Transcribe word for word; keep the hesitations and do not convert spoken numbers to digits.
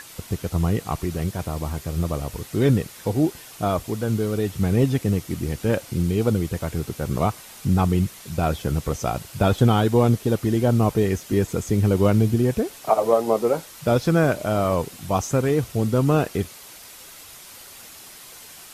එක තමයි අපි දැන් කතා බහ කරන්න බලාපොරොත්තු වෙන්නේ. ඔහු ෆුඩ් ඇන්ඩ් බෙවරේජ් මැනේජර් කෙනෙක් විදිහට මේ වන විට කටයුතු කරනවා නමින් දර්ශන ප්‍රසාද්. දර්ශන ආයුබෝවන් කියලා පිළිගන්නවා අපේ එස් බී එස් සිංහල ගුවන්විදුලියට. ආයුබෝවන් මధుර. දර්ශන වසරේ හොඳම